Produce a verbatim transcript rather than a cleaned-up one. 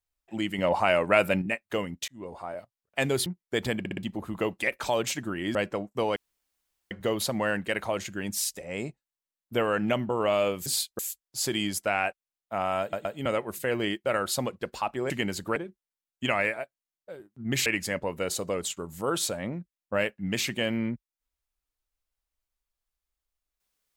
leaving Ohio rather than net going to Ohio. And those, they tend to be people who go get college degrees, right? They'll, they'll like go somewhere and get a college degree and stay. There are a number of cities that, uh, you know, that were fairly, that are somewhat depopulated. Michigan is a great, you know, I, I Michigan example of this, although it's reversing, right? Michigan